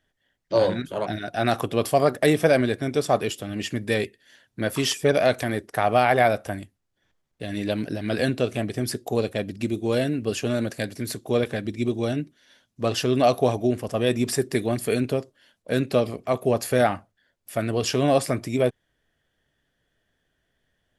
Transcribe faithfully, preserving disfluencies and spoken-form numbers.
اه يعني بصراحه. انا انا كنت بتفرج اي فرقه من الاتنين تصعد قشطه، انا مش متضايق. ما فيش فرقه كانت كعبها عالي على التانيه. يعني لما لما الانتر كانت بتمسك كوره كانت بتجيب اجوان، برشلونه لما كانت بتمسك كوره كانت بتجيب اجوان. برشلونه اقوى هجوم فطبيعي تجيب ست اجوان في انتر. انتر اقوى دفاع، فان برشلونه اصلا تجيب